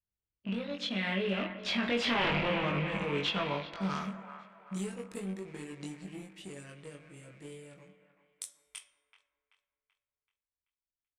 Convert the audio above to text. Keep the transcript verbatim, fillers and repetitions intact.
Lyeci ceng aryo cake cawa aboro me o cawa apar mito piny dhi bedo digri pyera adek wiye abiro.